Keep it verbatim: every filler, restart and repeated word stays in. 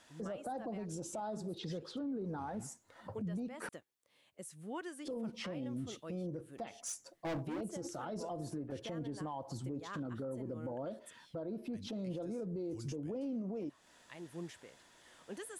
is a type of exercise which is extremely nice. Und das Beste, es wurde sich von einem von euch in the text of the exercise. Obviously, the change is not switched in a girl with a boy, but if you change a little bit the way in which ein Wunschbild. Und das ist